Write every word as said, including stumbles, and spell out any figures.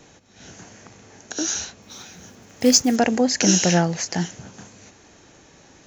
песня барбоскины пожалуйста